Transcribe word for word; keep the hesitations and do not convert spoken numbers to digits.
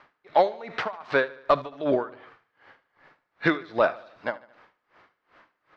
the only prophet of the Lord who is left. Now,